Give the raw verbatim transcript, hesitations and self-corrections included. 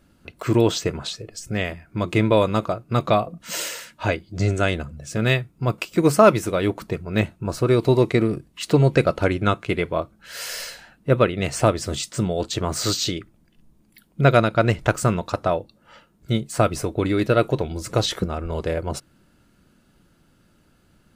苦労してましてですね。まあ、現場は中、中、はい、人材なんですよね。まあ、結局サービスが良くてもね、まあ、それを届ける人の手が足りなければ、やっぱりね、サービスの質も落ちますし、なかなかね、たくさんの方を、にサービスをご利用いただくことも難しくなるので、まあ、